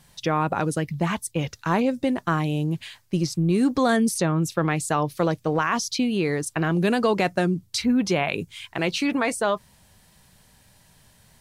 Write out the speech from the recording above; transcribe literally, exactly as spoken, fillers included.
job, I was like, that's it. I have been eyeing these new Blundstones for myself for like the last two years, and I'm going to go get them today. And I treated myself